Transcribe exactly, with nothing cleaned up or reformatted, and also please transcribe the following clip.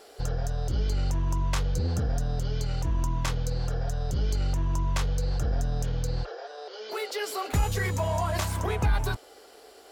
We just some country boys. We bout to